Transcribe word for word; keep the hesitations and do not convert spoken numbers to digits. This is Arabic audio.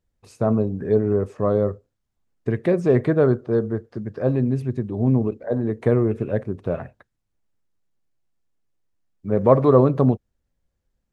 تستعمل اير فراير. تركات زي كده بت بت بتقلل نسبة الدهون وبتقلل الكالوري في الاكل بتاعك. برضو لو انت